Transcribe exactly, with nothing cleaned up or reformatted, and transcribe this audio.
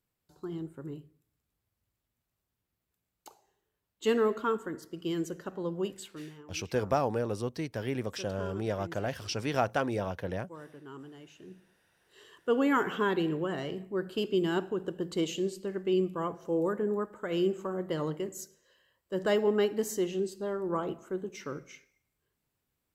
plan for me. General conference begins a couple of weeks from now. השוטר בא, אומר לזאתי, תראי לי בבקשה מי ירק עלייך. עכשיו היא ראתה מי ירק עליה. But we aren't hiding away. We're keeping up with the petitions that are being brought forward, and we're praying for our delegates that they will make decisions that are right for the church.